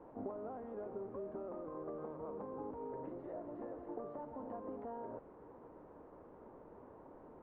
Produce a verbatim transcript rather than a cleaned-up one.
wallahi da tupika ushafuta pika